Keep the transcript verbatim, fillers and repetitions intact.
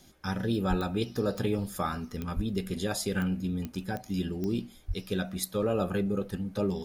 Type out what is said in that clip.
Arriva alla bettola trionfante, ma vide che già si erano dimenticati di lui e che la pistola l'avrebbero tenuta loro.